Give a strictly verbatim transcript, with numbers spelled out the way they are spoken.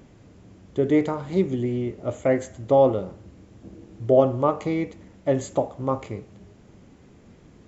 the data heavily affects the dollar bond market and stock market